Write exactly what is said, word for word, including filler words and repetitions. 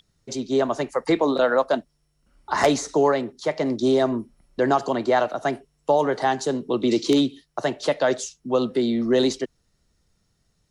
game. I think for people that are looking a high-scoring, kicking game, they're not going to get it. I think ball retention will be the key. I think kick-outs will be really strategic.